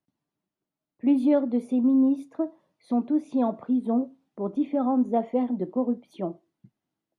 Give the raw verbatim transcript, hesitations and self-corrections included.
Plusieurs de ses ministres sont aussi en prison pour différentes affaires de corruption.